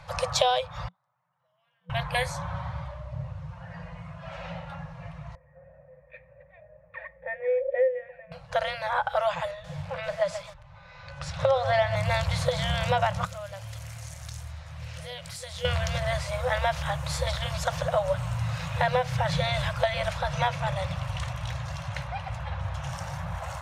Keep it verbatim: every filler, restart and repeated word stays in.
باكيت شاي مركز. اضطرينا اروح على المدرسة بس ما بقدر انا هنا بيسجلوني ما بعرف اقرا ولا زي بيسجلوني بالمدرسة انا ما بفعل بيسجلوني بالصف الاول انا ما بفعل عشان يضحكوا علي رفقاتي ما بفعل انا.